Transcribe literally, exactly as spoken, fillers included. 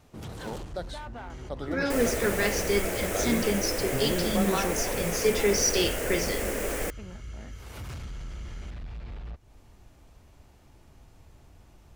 Crow is arrested and sentenced to eighteen months in Citrus State Prison.